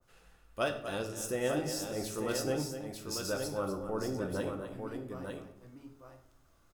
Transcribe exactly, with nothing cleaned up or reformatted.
But as it stands, thanks for listening. Thanks for listening. This is Epsilon reporting. Good night. Good night.